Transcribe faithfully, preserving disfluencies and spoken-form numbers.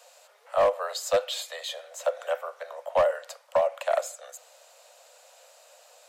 However, such stations have never been required to broadcast in